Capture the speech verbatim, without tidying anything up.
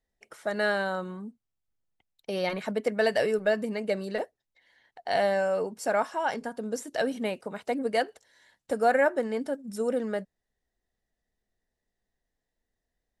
فانا إيه يعني حبيت البلد قوي، والبلد هناك جميلة. أه وبصراحة انت هتنبسط قوي هناك، ومحتاج بجد تجرب ان انت تزور المدينة